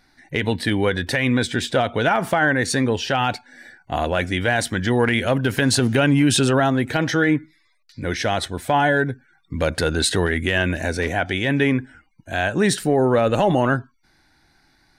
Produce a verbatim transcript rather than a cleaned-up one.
able to uh, detain Mister Stuck without firing a single shot, uh, like the vast majority of defensive gun uses around the country. No shots were fired, but uh, this story, again, has a happy ending, uh, at least for uh, the homeowner.